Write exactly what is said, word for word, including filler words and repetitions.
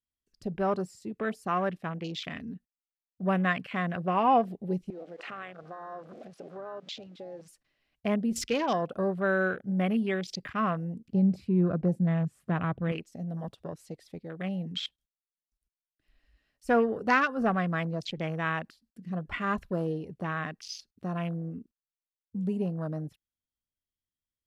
to build a super solid foundation, one that can evolve with you over time, evolve as the world changes, and be scaled over many years to come into a business that operates in the multiple six-figure range. So that was on my mind yesterday, that kind of pathway that that I'm leading women